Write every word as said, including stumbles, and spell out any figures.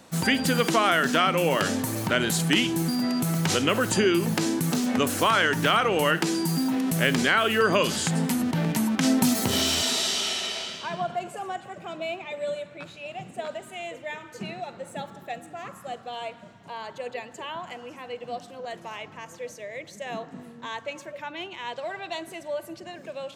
feet to the fire dot org. That is feet, the number two, the fire dot org. And now your host. All right, well, thanks so much for coming. I really appreciate it. So this is round two of the self-defense class led by uh, Joe Gentile, and we have a devotional led by Pastor Serge. So uh, thanks for coming. Uh, the order of events is we'll listen to the devotional